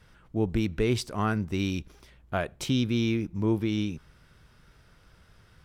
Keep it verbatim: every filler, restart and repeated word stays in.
will be based on the uh, T V movie